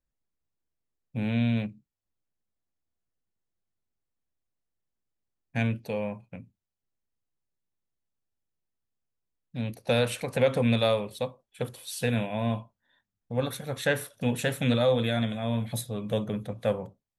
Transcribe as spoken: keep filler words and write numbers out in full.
امم. فهمت، اه فهمت. انت شكلك تابعته من الاول صح؟ شفته في السينما اه. بقول لك شكلك شايف شايفه من الاول، يعني من اول ما حصل الضجه انت متابعه.